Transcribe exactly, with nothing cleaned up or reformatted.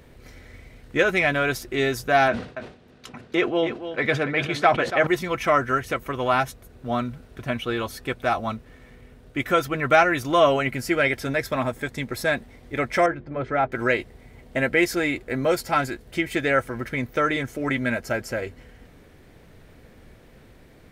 The other thing I noticed is that it will, it will like I said, make you stop at every single charger except for the last one. Potentially it'll skip that one. Because when your battery's low, and you can see when I get to the next one I'll have fifteen percent, it'll charge at the most rapid rate. And it basically, and most times it keeps you there for between thirty and forty minutes, I'd say.